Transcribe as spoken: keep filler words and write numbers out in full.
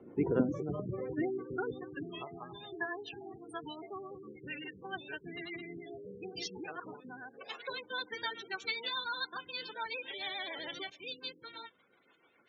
Прекрасно.